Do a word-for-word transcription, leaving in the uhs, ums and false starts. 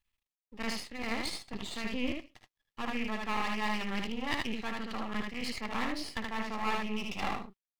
Després, tot seguit, ha arribat la iaia Maria i fa tot el mateix que abans a casa l'avi Miquel.